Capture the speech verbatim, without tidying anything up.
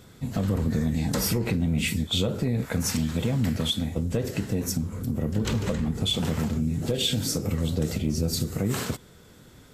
Оборудование. Сроки намечены сжатые. В конце января мы должны отдать китайцам в работу под монтаж оборудования. Дальше сопровождать реализацию проекта.